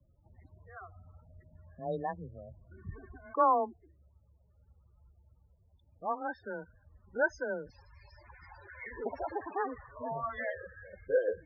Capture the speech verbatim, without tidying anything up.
Hai lasă să. Kom. Wacht rustig. Rustig.